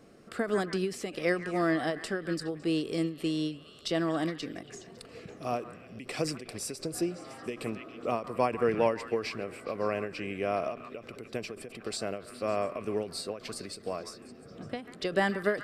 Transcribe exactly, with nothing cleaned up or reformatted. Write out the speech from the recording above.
prevalent do you think airborne uh, turbines will be in the general energy mix? Uh, because of the consistency, they can uh, provide a very large portion of, of our energy, uh, up, up to potentially fifty percent of, uh, of the world's electricity supplies. Okay. JoeBan Bevirt.